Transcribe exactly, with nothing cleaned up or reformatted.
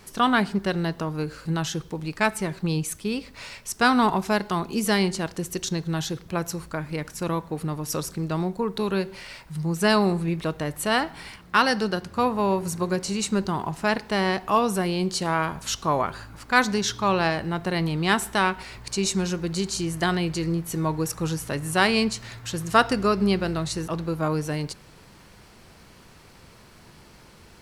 stronach internetowych, w naszych publikacjach miejskich z pełną ofertą i zajęć artystycznych w naszych placówkach, jak co roku w Nowosolskim Domu Kultury, w muzeum, w bibliotece, ale dodatkowo wzbogaciliśmy tą ofertę o zajęcia w szkołach. W każdej szkole na terenie miasta chcieliśmy, żeby dzieci z danej dzielnicy mogły skorzystać z zajęć. Przez dwa tygodnie będą się odbywały zajęcia.